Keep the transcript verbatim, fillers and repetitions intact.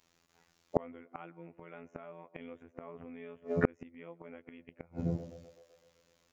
Cuando el álbum fue lanzado en los Estados Unidos, recibió buena crítica.